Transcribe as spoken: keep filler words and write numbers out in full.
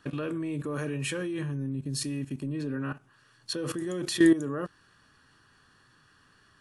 Let me go ahead and show you, and then you can see if you can use it or not. So if we go to the reference,